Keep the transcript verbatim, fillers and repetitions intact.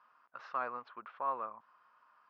A silence would follow.